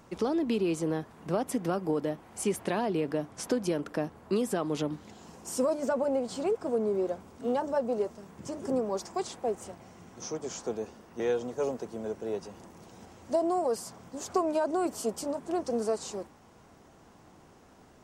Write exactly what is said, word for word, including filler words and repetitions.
Светлана Березина, двадцать два года, сестра Олега, студентка, не замужем. Сегодня забойная вечеринка в универе. У меня два билета. Тинка не может. Хочешь пойти? Шутишь, что ли? Я же не хожу на такие мероприятия. Да ну вас. Ну что, мне одной идти? Ну плюнь ты на зачет.